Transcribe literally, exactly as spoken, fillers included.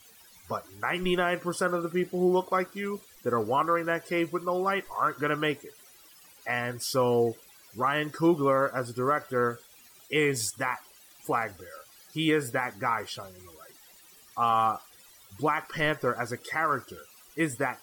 But ninety-nine percent of the people who look like you that are wandering that cave with no light aren't going to make it. And so Ryan Coogler, as a director, is that flag bearer. He is that guy shining the light. Uh, Black Panther, as a character, is that